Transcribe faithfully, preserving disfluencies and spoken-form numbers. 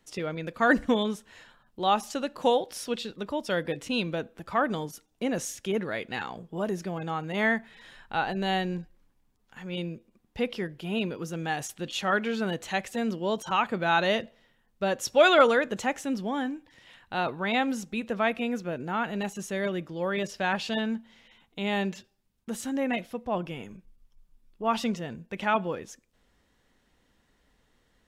too. I mean, the Cardinals lost to the Colts, which the Colts are a good team, but the Cardinals in a skid right now. What is going on there? Uh, and then, I mean, pick your game. It was a mess. The Chargers and the Texans, we'll talk about it. But spoiler alert, the Texans won. Uh, Rams beat the Vikings, but not in necessarily glorious fashion. And the Sunday night football game, Washington, the Cowboys.